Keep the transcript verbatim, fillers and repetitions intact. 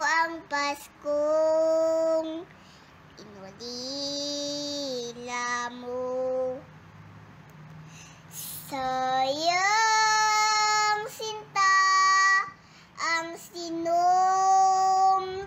Ang Paskong inulila mo, sayang sinta ang sinumpa